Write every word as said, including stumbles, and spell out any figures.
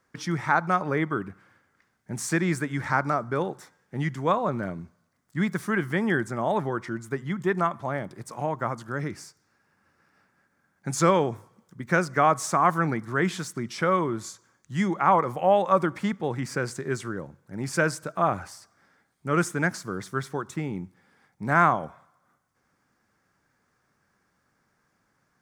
which you had not labored, and cities that you had not built, and you dwell in them. You eat the fruit of vineyards and olive orchards that you did not plant. It's all God's grace. And so, because God sovereignly, graciously chose you out of all other people, he says to Israel, and he says to us, notice the next verse, verse fourteen, now,